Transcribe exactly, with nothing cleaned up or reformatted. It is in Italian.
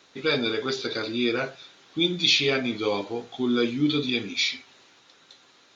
riprendere questa carriera quindici anni dopo con l'aiuto di amici.